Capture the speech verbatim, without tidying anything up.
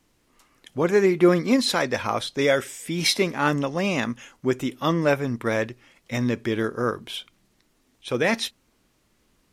What are they doing inside the house? They are feasting on the Lamb with the unleavened bread and the bitter herbs. So that's